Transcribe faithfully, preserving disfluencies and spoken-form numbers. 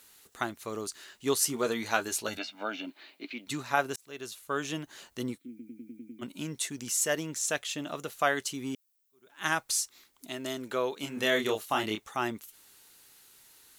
Prime Photos, you'll see whether you have this latest version. If you do have this latest version, then you can go into the settings section of the Fire T V, go to apps, and then go in there. You'll find a Prime